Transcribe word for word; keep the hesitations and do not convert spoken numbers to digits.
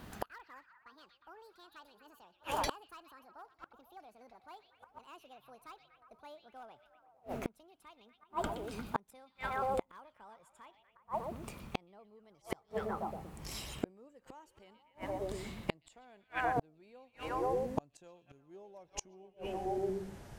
The outer color, by hand. Only hand tightening is necessary. As it tightens onto the bolt, you can feel there's a little bit of play, and as you get it fully tight, the play will go away. Continue tightening until the outer collar is tight and no movement is felt. Remove the cross pin and turn the reel until the reel lock tool